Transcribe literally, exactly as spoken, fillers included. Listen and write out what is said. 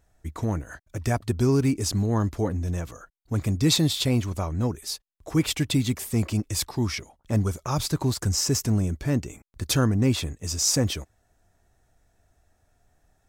Corner, adaptability is more important than ever. When conditions change without notice, quick strategic thinking is crucial. And with obstacles consistently impending, determination is essential.